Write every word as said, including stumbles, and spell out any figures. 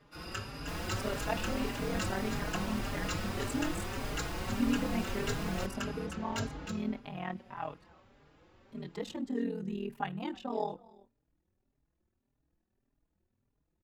So especially if you are starting your own parenting business, you need to make sure that you know some of these laws in and out. In addition to the financial